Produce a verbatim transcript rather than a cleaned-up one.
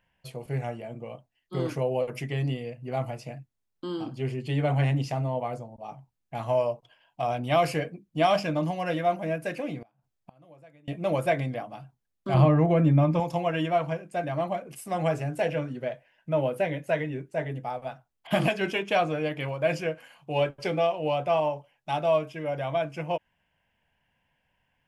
求非常严格，就是嗯说我只给你一万块钱啊，嗯就是这一万块钱你想怎么玩怎么玩。然后呃，你要是你要是能通过这一万块钱再挣一万啊，那我再给你那我再给你两万。然后嗯如果你能通通过这一万块再两万块四万块钱再挣一倍，那我再给再给你再给你八万。那就这这样子也给我，但是我挣到我到拿到这个两万之后。